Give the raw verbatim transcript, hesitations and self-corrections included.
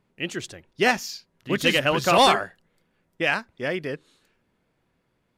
Interesting. Yes. Did Which you take is a helicopter? Bizarre. Yeah, yeah, he did.